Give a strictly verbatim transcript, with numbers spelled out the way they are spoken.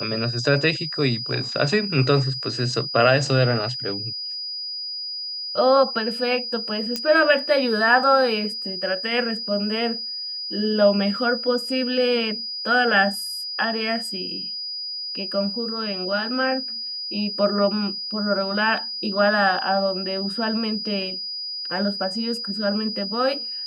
menos estratégico y pues así. Entonces, pues eso, para eso eran las preguntas. Oh, perfecto, pues espero haberte ayudado. Este, traté de responder lo mejor posible todas las áreas y que concurro en Walmart y por lo, por lo regular igual a, a donde usualmente, a los pasillos que usualmente voy.